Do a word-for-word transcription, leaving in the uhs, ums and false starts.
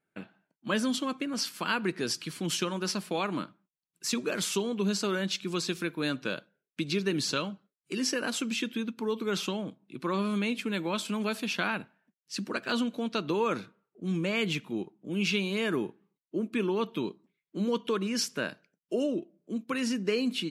Mas não são apenas fábricas que funcionam dessa forma. Se o garçom do restaurante que você frequenta pedir demissão, ele será substituído por outro garçom e provavelmente o negócio não vai fechar. Se por acaso um contador, um médico, um engenheiro, um piloto, um motorista ou um presidente